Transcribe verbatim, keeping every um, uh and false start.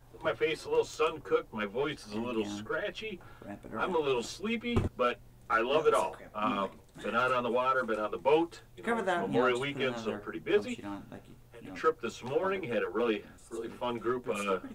My face is a little sun-cooked. My voice is a little scratchy. I'm a little sleepy, but I love it all. Uh, been out on the water, been on the boat. You know, Memorial Weekend, so pretty busy. Had a trip this morning. Had a really, really fun group of